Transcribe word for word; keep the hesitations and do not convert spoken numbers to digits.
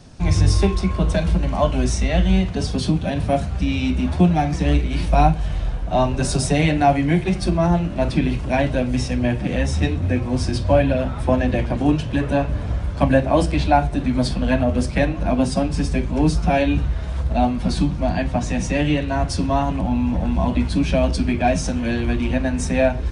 Es ist siebzig Prozent von dem Auto ist Serie, das versucht einfach die, die Tourenwagen-Serie, die ich fahre, ähm, das so seriennah wie möglich zu machen. Natürlich breiter, ein bisschen mehr P S, hinten der große Spoiler, vorne der Carbon-Splitter, komplett ausgeschlachtet, wie man es von Rennautos kennt, aber sonst ist der Großteil, ähm, versucht man einfach sehr seriennah zu machen, um, um auch die Zuschauer zu begeistern, weil, weil die Rennen sehr